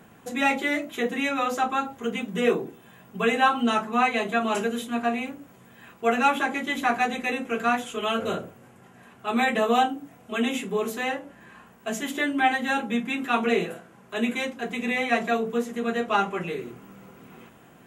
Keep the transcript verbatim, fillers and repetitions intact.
एसबीआयचे क्षेत्रीय व्यवस्थापक प्रदीप देव, बळीराम नाखवा यांच्या मार्गदर्शनाखाली वडगाव शाखेचे शाखाधिकारी प्रकाश सोनाळकर, अमेय ढवण, मनीष बोरसे, असिस्टंट मॅनेजर बिपिन कांबळे, अनिकेत अतिग्रे यांच्या उपस्थितीमध्ये पार पडले।